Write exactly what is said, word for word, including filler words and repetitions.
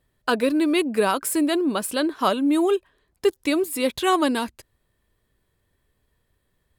اگر نہٕ مےٚ گراک سٕنٛدین مسلن حل میوٗل تہٕ تم زیٹھراون اتھ۔